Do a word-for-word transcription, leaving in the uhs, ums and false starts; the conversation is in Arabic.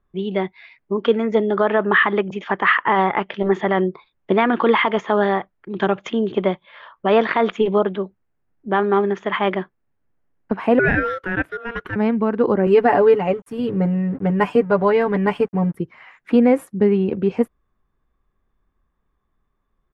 جديدة. ممكن ننزل نجرب محل جديد فتح آه، أكل مثلا. بنعمل كل حاجة سوا، مترابطين كده. وعيال خالتي برضو بعمل معاهم نفس الحاجة. طب حلو قوي. تعرفي ان انا كمان برضو قريبة قوي لعيلتي من من ناحية بابايا ومن ناحية مامتي. في ناس بي... بيحس